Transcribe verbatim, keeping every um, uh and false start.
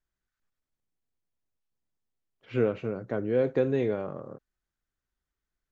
是的，是的，感觉跟那个